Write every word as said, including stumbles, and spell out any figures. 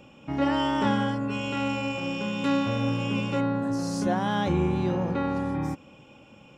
langit sa iyo.